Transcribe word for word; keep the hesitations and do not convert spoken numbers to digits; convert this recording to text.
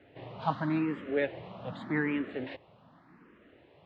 companies with experience in